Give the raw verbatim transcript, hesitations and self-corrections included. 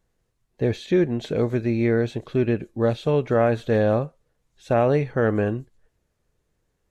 Their students over the years included Russell Drysdale, Sally Herman,